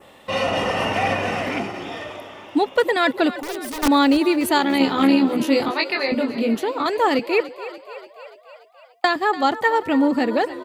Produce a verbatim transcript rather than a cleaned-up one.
முப்பது நாட்களுக்குள் நீதி விசாரணை ஆணையம் ஒன்றை அமைக்க வேண்டும் என்று அந்த அறிக்கை வர்த்தக பிரமுகர்கள்